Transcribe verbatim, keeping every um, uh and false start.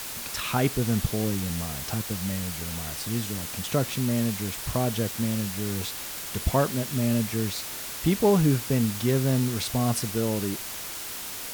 type of employee in mind, type of manager in mind. So these are like construction managers, project managers, department managers, people who've been given responsibility